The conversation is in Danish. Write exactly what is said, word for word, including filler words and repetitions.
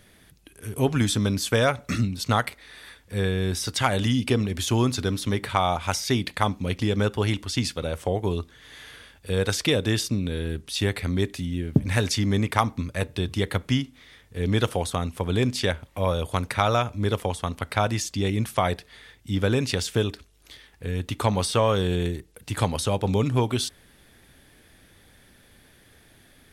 åbenlyse, men svære snak, øh, så tager jeg lige igennem episoden til dem, som ikke har, har set kampen, og ikke lige er med på helt præcis, hvad der er foregået. Øh, der sker det sådan øh, cirka midt i øh, en halv time inde i kampen, at øh, Diakhaby, øh, midterforsvaren fra Valencia, og øh, Juan Cala, midterforsvaren fra Cadiz, de er i en fight i Valencias felt. Øh, de, kommer så, øh, de kommer så op og mundhugges.